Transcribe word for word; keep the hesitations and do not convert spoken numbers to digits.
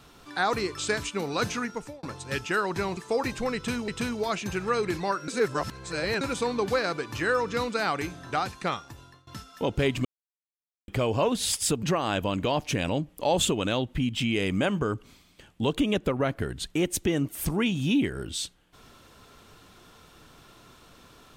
Audi Exceptional Luxury Performance at Gerald Jones, forty twenty-two Washington Road in Martin, Zivra. And visit us on the web at gerald jones audi dot com. Well, Paige co-hosts of Drive on Golf Channel, also an L P G A member. Looking at the records, it's been three years